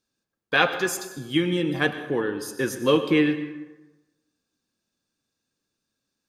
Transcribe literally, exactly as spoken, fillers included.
Baptist Union headquarters is located